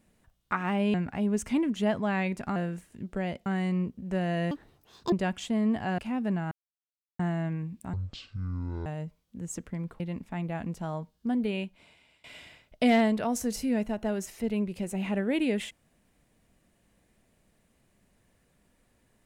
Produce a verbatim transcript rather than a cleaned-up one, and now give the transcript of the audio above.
I um, I was kind of jet lagged of Brett on the induction of Kavanaugh um, onto uh, the Supreme Court. I didn't find out until Monday. And also, too, I thought that was fitting because I had a radio show